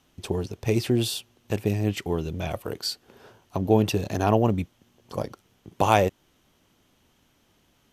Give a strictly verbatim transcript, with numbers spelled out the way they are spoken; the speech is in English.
towards the Pacers' advantage or the Mavericks. I'm going to, and I don't want to be like biased.